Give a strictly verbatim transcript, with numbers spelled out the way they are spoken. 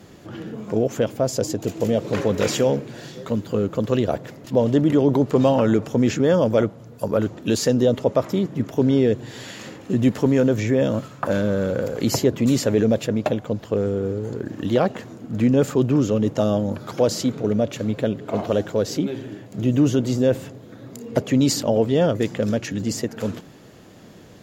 pour faire face à cette première confrontation contre, contre l'Irak. Bon, au début du regroupement, le premier juin, on va le, on va le, le scinder en trois parties. Du premier, du premier au neuf juin, euh, ici à Tunis, avec le match amical contre euh, l'Irak. Du neuf au douze, on est en Croatie pour le match amical contre la Croatie. Du douze au dix-neuf, à Tunis, on revient avec un match le dix-sept contre